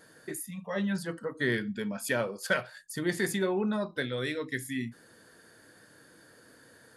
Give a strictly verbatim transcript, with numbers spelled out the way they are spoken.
Cinco años yo creo que demasiado. O sea, si hubiese sido uno, te lo digo que sí.